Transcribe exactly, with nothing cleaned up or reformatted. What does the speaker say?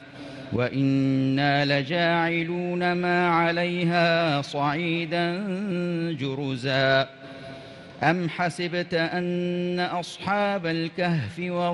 وإنا لجاعلون ما عليها صعيدا جرزا أم حسبت أن أصحاب الكهف